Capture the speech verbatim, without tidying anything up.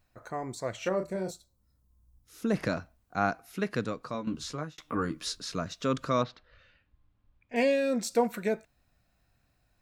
com slash Jodcast. Flickr at flickr.com slash groups slash Jodcast. And don't forget